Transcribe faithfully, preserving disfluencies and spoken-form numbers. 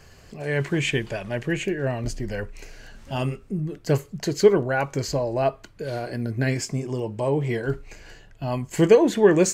I appreciate that, and I appreciate your honesty there. Um, to, to sort of wrap this all up uh, in a nice, neat little bow here, um, for those who are listening,